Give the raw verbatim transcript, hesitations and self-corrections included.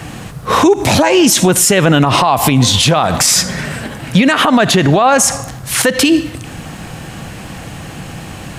Who plays with seven and a half inch jugs? You know how much it was? thirty?